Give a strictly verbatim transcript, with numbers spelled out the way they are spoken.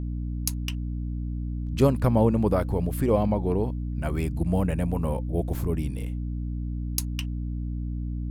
John Kamau nĩ mũthaki wa mũbira wa magũrũ na wĩ ngumo nene mũno gũkũ bũrũri-inĩ.